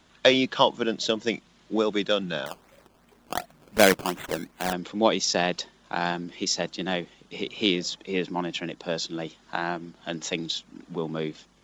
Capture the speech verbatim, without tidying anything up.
Are you confident something will be done now? Very confident. Um, from what he said, um, he said, you know, he, he is he is monitoring it personally, um, and things will move.